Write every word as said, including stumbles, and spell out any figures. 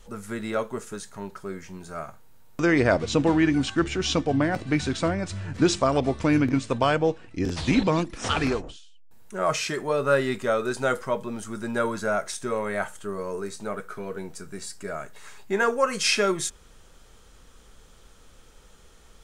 the videographer's conclusions are. There you have it. Simple reading of Scripture, simple math, basic science. This fallible claim against the Bible is debunked. Adios. Oh shit, well there you go. There's no problems with the Noah's Ark story after all, at least not according to this guy. You know what it shows?